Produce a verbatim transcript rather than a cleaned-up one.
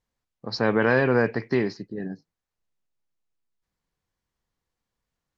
O sea, verdadero detective si quieres.